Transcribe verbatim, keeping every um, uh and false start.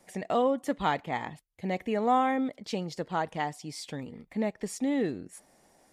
It's an ode to podcast. Connect the alarm, change the podcast you stream. Connect the snooze.